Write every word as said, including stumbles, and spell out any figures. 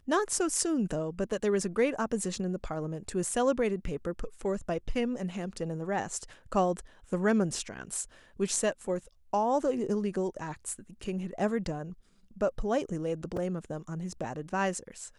Not so soon, though, but that there was a great opposition in the Parliament to a celebrated paper put forth by Pym and Hampden and the rest, called the Remonstrance, which set forth all the illegal acts that the king had ever done, but politely laid the blame of them on his bad advisers.